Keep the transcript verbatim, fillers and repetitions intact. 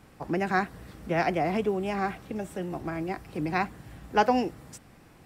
ออกไหมนะคะเดี๋ยวเดี๋ยวให้ดูเนี่ยค่ะที่มันซึมออกมาเนี้ยเห็นไหมคะเราต้อง